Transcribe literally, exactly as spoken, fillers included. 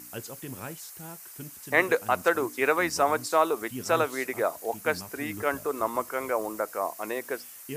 and అతడు ఇరవై సంవత్సరాలు విచ్చలవిడిగా ఒక్క స్త్రీ కంటూ నమ్మకంగా ఉండక అనేక